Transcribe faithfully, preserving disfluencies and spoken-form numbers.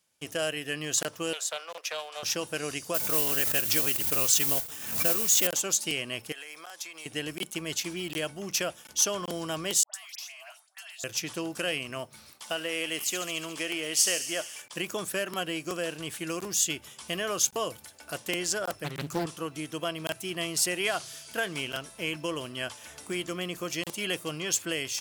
I militari del New South Wales annuncia uno sciopero di quattro ore per giovedì prossimo. La Russia sostiene che le immagini delle vittime civili a Bucha sono una messa in scena dell'esercito ucraino. Alle elezioni in Ungheria e Serbia, riconferma dei governi filorussi, e nello sport, attesa per l'incontro di domani mattina in Serie A tra il Milan e il Bologna. Qui Domenico Gentile con News Flash.